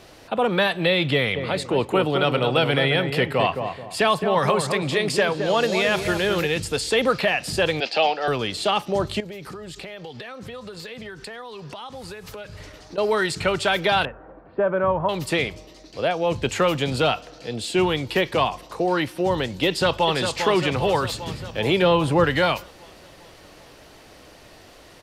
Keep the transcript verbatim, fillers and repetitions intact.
How about a matinee game? High school equivalent of an eleven a m kickoff. Southmoore hosting Jenks at one in the afternoon, and it's the SaberCats setting the tone early. Sophomore Q B Cruz Campbell downfield to Xavier Terrell, who bobbles it, but no worries, coach, I got it. seven oh home team. Well, that woke the Trojans up. Ensuing kickoff, Corey Foreman gets up on his Trojan horse, and he knows where to go.